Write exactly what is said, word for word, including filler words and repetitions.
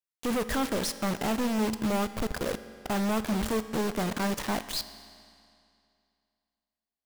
He recovers from every need more quickly and more completely than other types.